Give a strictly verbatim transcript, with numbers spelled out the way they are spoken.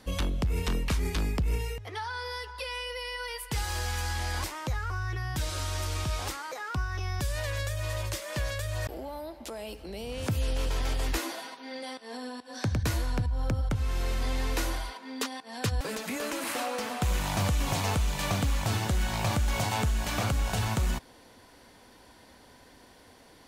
Break me. We're beautiful.